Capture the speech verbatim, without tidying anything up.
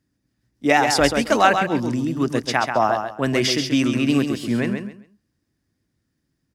Yeah, yeah so, so I think, I think a lot of people lead with a chatbot when they should be leading with a human.